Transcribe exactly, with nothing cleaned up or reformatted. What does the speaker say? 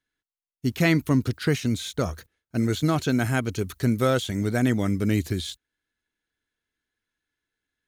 He came from patrician stock, and was not in the habit of conversing with anyone beneath his